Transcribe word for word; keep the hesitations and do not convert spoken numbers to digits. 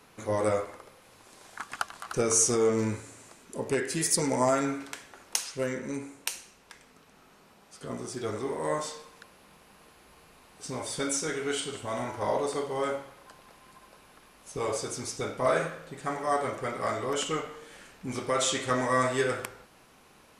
Das ähm, Objektiv zum Reinschwenken. Das Ganze sieht dann so aus. Ist noch aufs Fenster gerichtet, waren noch ein paar Autos dabei. So, ist jetzt im Standby die Kamera, dann brennt eine Leuchte. Und sobald ich die Kamera hier